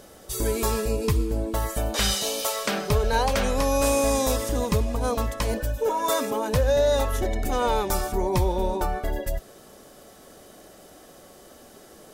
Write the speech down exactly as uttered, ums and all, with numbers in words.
breeze. When I look to the mountain where my help should come from,